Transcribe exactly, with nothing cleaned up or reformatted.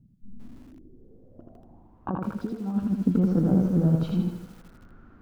А какие можно тебе задать задачи?